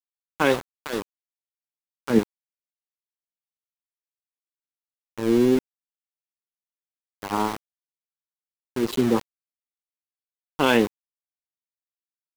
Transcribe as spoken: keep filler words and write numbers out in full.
はいはいはい。へえ。ああ。最近だ。はい。